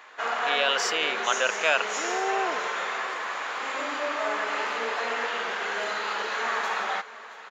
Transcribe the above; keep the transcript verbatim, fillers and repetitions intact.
P L C Mothercare.